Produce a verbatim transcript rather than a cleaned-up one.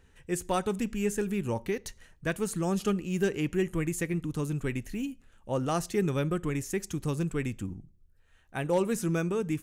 is part of the P S L V rocket that was launched on either April twenty-second, two thousand twenty-three or last year November twenty-sixth, two thousand twenty-two. And always remember, the